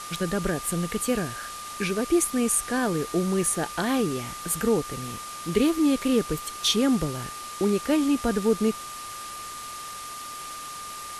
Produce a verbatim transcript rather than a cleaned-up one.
можно добраться на катерах. Живописные скалы у мыса Айя с гротами, древняя крепость Чембала, уникальный подводный